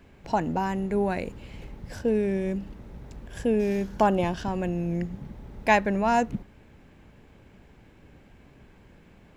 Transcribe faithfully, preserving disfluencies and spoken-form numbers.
ผ่อนบ้านด้วยคือคือตอนเนี้ยค่ะมันกลายเป็นว่า